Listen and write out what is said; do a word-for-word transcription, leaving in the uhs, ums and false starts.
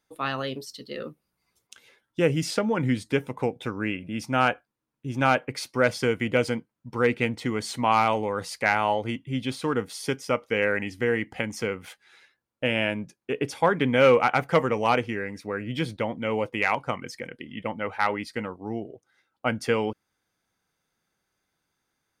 profile aims to do. Yeah, he's someone who's difficult to read. He's not he's not expressive. He doesn't break into a smile or a scowl. He he just sort of sits up there and he's very pensive. And it's hard to know. I've covered a lot of hearings where you just don't know what the outcome is going to be. You don't know how he's going to rule until